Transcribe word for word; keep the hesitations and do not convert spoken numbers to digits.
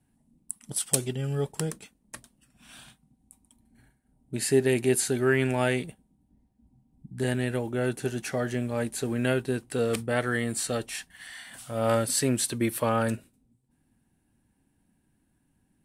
Let's plug it in real quick. We see that it gets the green light. Then it'll go to the charging light. So we know that the battery and such uh, seems to be fine.